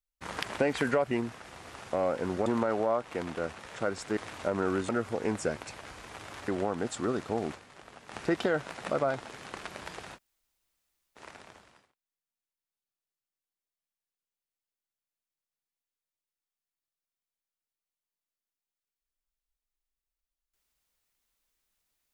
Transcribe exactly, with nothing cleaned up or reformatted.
Thanks for dropping uh, and watching my walk and uh, try to stay. I'm a wonderful insect. Stay warm. It's really cold. Take care. Bye-bye.